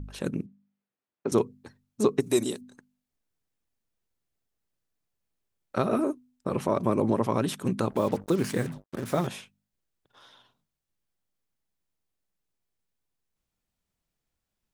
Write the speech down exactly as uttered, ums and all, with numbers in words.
عشان ازق زق الدنيا. اه رفع، ما لو ما رفعليش كنت هبقى بطبخ يعني، ما ينفعش.